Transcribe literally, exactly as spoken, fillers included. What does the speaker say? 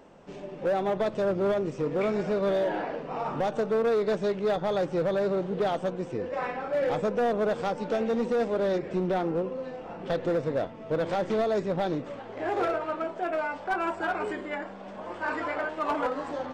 ওই আমার বাচ্চারা দৌড়ান দিছে দৌড়ান দিছে করে বাচ্চা দৌড়ে গেছে গিয়া ফালাইছে ফালাই করে দুটো আচার দিছে আচার দেওয়ার পরে খাসি টান দিয়েছে পরে তিনটা আঙ্গুল খাইতে গেছে গা পরে খাসি ফালাইছে পানি